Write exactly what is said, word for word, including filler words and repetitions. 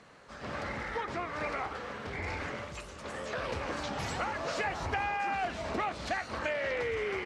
Ancestors, protect me!